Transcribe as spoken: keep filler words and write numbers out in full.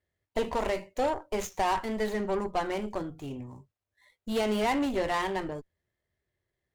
El corrector està en desenvolupament continu i anirà millorant amb el temps.